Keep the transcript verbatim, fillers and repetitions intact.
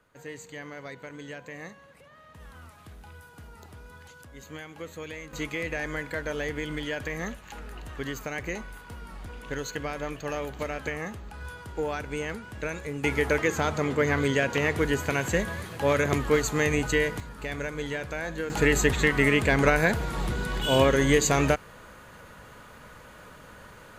ऐसे इसके हमें वाइपर मिल जाते हैं। इसमें हमको सोलह इंची के डायमंड का डलाई व्हील मिल जाते हैं कुछ इस तरह के। फिर उसके बाद हम थोड़ा ऊपर आते हैं, O R V M turn indicator के साथ हमको यहाँ मिल जाते हैं कुछ इस तरह से। और हमको इसमें नीचे कैमरा मिल जाता है जो थ्री सिक्सटी डिग्री कैमरा है और ये शानदार